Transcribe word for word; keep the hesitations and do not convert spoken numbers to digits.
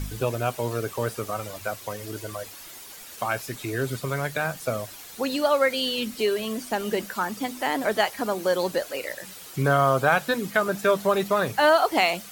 building up over the course of, I don't know, at that point, it would have been like five, six years or something like that. So were you already doing some good content then, or did that come a little bit later? No, that didn't come until twenty twenty. Oh, okay.